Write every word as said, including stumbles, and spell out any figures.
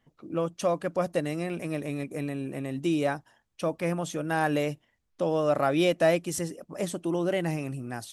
los choques que puedas tener en el, en el, en el, en el, en el día, choques emocionales, todo, rabieta, X, es- eso tú lo drenas en el gimnasio.